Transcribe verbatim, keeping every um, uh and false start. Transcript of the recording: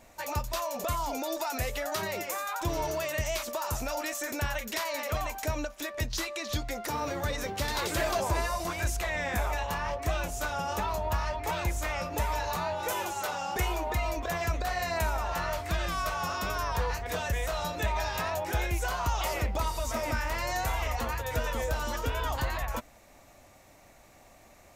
Like my phone, bitch, you move, I make it rain. Threw away the Xbox, no, this is not a game. When it come to flipping chickens, you can call it Raising Cane. I said what's down with the scam? Nigga, I cuss up. I cuss up, nigga, I cuss up. Bing, bing, bam, bam. I cuss up. I cuss up, nigga, I cuss up. All the boppers on my hand. I cuss up.